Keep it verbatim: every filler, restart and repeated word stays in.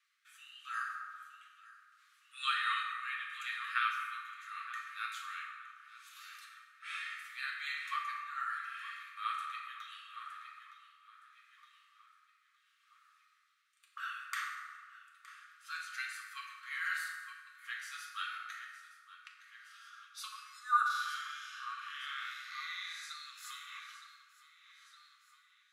Well, you're on your way to play half of the drum. That's right. If you're gonna be a fucking nerd, you have to get your goal. You have to get your goal. You have to get your goal. You have to get your goal. So let's drink some fucking beers. Fucking fix this back. Fix this back. Fix this back. Some more.